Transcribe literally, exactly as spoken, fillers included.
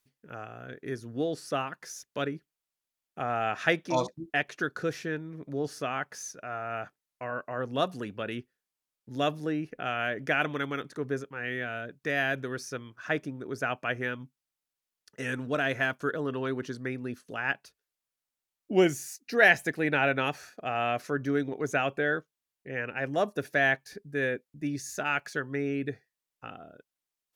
uh, is wool socks, buddy. Uh, hiking Awesome. extra cushion wool socks, uh, are are lovely, buddy. Lovely. Uh, got 'em when I went up to go visit my, uh, dad. There was some hiking that was out by him, and what I have for Illinois, which is mainly flat, was drastically not enough, uh, for doing what was out there, and I love the fact that these socks are made, uh